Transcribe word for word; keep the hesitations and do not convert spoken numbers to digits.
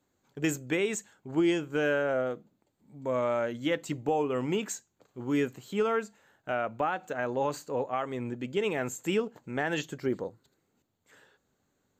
this bass with uh, uh, Yeti Bowler mix with healers, uh, but I lost all army in the beginning and still managed to triple.